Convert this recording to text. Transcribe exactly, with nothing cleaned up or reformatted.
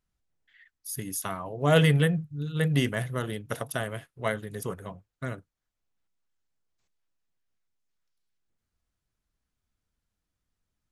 สี่สาวไวโอลินเล่นเล่นดีไหมไวโอลินประทับใจไหมไวโอลินในส่วนของเออ